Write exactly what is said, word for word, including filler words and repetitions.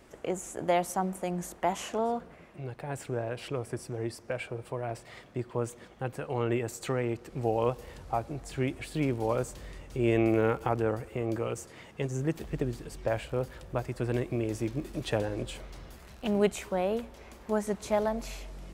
Is there something special? The Karlsruhe Schloss is very special for us because not only a straight wall, but three, three walls in uh, other angles. And it's a little, little bit special, but it was an amazing challenge. In which way was a challenge?